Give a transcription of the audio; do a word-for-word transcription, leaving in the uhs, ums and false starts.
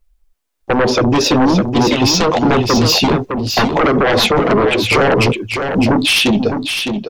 Pendant cette décennie, il écrit cinq romans policiers en collaboration avec George Whitfield.